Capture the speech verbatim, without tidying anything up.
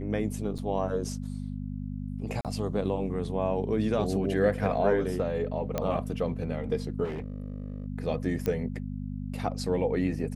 maintenance-wise. And cats are a bit longer as well. Well, you don't have to walk do you reckon? Cat, I really. would say, oh, but I'll no. have to jump in there and disagree, because I do think cats are a lot easier to